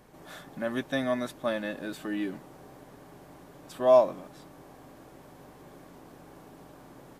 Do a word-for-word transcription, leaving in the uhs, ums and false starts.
And everything on this planet is for you. It's for all of us.